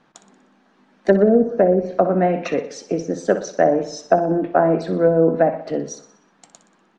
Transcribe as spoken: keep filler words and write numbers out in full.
The row space of a matrix is the subspace spanned by its row vectors.